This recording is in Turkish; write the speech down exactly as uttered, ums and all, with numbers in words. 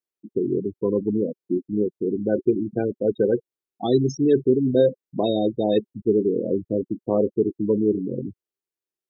koyuyorum. Sonra bunu yapıyorum, bunu yapıyorum derken internette açarak aynısını yapıyorum ve bayağı gayet güzel oluyor. Yani internet tarifleri kullanıyorum yani.